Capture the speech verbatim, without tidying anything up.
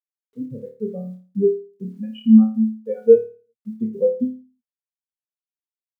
unverwechselbar, wir sind Menschenmassen, Pferde und figurativ.